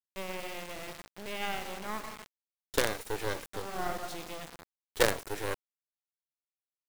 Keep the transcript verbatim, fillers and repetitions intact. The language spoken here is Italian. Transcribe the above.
le, le ere, no? Certo, certo. Certo, certo.